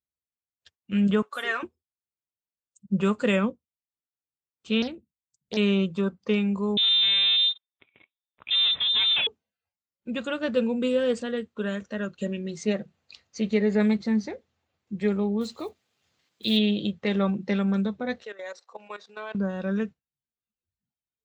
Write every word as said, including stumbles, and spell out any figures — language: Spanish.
Mm, Yo creo, yo creo que eh, yo tengo, yo creo que tengo un video de esa lectura del tarot que a mí me hicieron. Si quieres, dame chance, yo lo busco y, y te lo, te lo mando para que veas cómo es una verdadera lectura.